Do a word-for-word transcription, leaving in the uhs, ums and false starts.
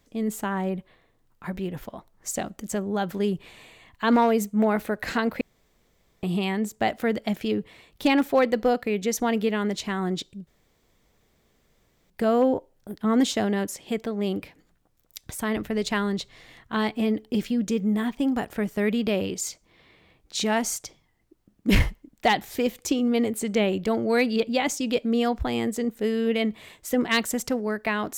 inside are beautiful. So it's a lovely, I'm always more for concrete hands, but for the, if you can't afford the book or you just want to get on the challenge, go on the show notes, hit the link, sign up for the challenge. Uh, and if you did nothing but for thirty days, just that fifteen minutes a day, don't worry. Yes, you get meal plans and food and some access to workouts